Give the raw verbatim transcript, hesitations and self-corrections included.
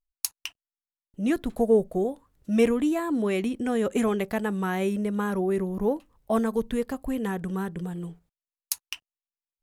Nĩ ũtukũ gũkũ, mĩrũri ya mweri noyo ĩronekana maĩ-inĩ ma rũĩ rũrũ, ona gũtuĩka kwĩna nduma ndumanu.